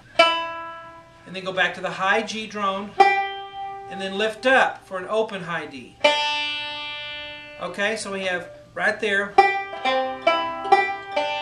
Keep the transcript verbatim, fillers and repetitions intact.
and then go back to the high G drone, and then lift up for an open high D. Okay, so we have right there